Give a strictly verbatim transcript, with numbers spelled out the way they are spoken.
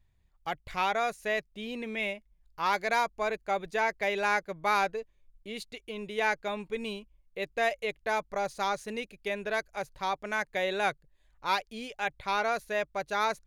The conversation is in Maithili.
अठारह सए तीनमे, आगरा पर कबजा कयलाक बाद ईस्ट इण्डिया कम्पनी एतय एकटा प्रशासनिक केन्द्रक स्थापना कयलक आ ई अठारह सए पचास